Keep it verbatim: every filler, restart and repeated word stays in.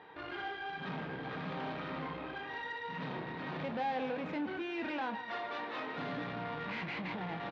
Che bello risentirla.